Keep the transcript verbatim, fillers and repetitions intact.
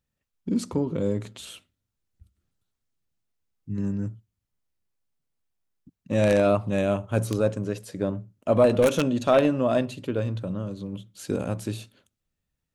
Ist korrekt. Nee, nee. Ja, ja, ja, ja. Halt so seit den Sechzigern. Aber in Deutschland und Italien nur ein Titel dahinter, ne? Also es hat sich